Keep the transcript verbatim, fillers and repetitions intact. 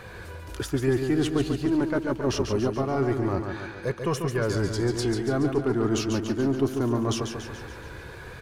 Στις διαχείρισεις που έχει γίνει με κάποια πρόσωπα. Για παράδειγμα, εκτός του Γιαζέτζη, έτσι, για να μην το περιορίσουμε και δεν είναι το θέμα μας.